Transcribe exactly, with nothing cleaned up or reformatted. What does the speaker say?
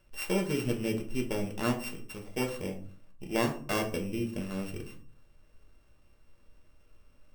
Soldiers have made the people on the outskirts of Horsham lock up and leave the houses.